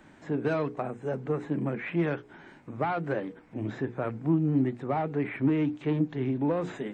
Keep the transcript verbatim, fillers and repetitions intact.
Die Welt, als er das im Mashiach Wadai, und sie verbunden mit Wadai Schmei, kennt die Hilossi.